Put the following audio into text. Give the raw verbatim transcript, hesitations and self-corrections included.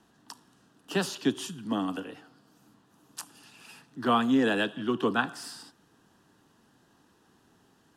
Qu'est-ce que tu demanderais? Gagner la, l'Automax?